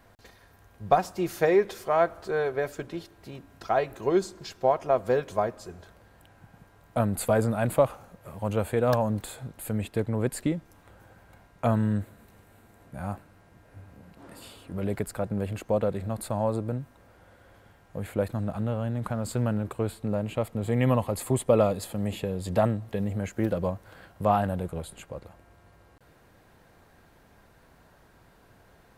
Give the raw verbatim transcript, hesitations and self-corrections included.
Basti Feld fragt, äh, wer für dich die drei größten Sportler weltweit sind. Ähm, zwei sind einfach, Roger Federer und für mich Dirk Nowitzki. Ähm, ja, ich überlege jetzt gerade, in welchen Sportart ich noch zu Hause bin. Ob ich vielleicht noch eine andere reinnehmen kann. Das sind meine größten Leidenschaften. Deswegen immer noch als Fußballer ist für mich äh, Zidane, der nicht mehr spielt, aber war einer der größten Sportler.